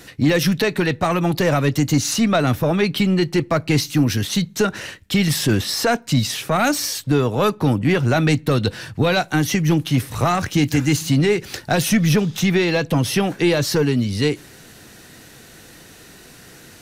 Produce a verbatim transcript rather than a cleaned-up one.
Il ajoutait que les parlementaires avaient été si mal informés qu'il n'était pas question, je cite, qu'ils se satisfassent de reconduire la méthode. Voilà un subjonctif rare qui était destiné à subjonctiver l'attention et à solenniser